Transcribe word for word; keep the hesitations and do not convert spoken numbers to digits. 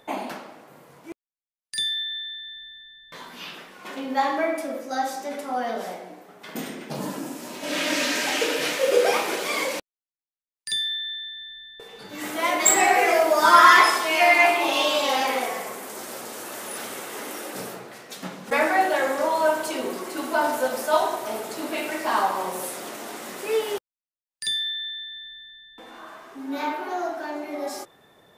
Remember to flush the toilet. Of soap and two paper towels. Three. Never look under the